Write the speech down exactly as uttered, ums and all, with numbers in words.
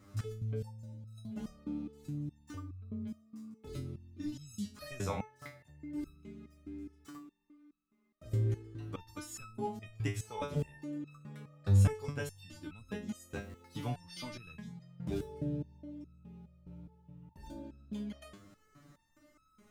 Lizzie présente. Votre cerveau est extraordinaire. cinquante astuces de mentalistes qui vont vous changer la vie.